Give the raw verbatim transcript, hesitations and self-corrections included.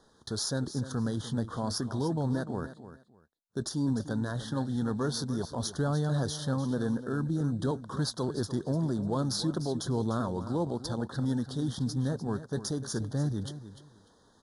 to send information across a global network. The team at the National University of Australia has shown that an erbium-doped crystal is the only one suitable to allow a global telecommunications network that takes advantage